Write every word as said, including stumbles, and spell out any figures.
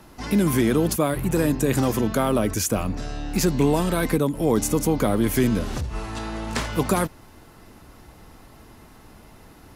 In een wereld waar iedereen tegenover elkaar lijkt te staan, is het belangrijker dan ooit dat we elkaar weer vinden. Elkaar